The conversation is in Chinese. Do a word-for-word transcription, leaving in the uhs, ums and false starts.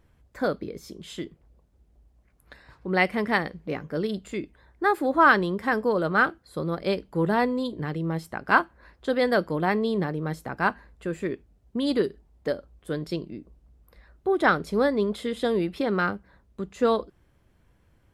特别形式。我们来看看两个例句。那幅画您看过了吗？その絵ご覧になりましたか？这边的ご覧になりましたか就是見る的尊敬语。部长，请问您吃生鱼片吗？部長、